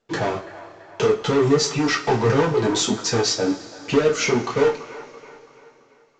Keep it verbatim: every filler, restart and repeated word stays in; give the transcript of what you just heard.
To to jest już ogromnym sukcesem, pierwszym krokiem